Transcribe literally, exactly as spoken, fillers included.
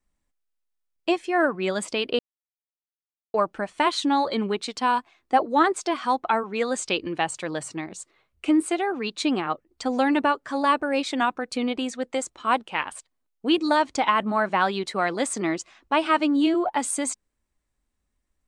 If you're a real estate agent or professional in Wichita that wants to help our real estate investor listeners, consider reaching out to learn about collaboration opportunities with this podcast. We'd love to add more value to our listeners by having you assist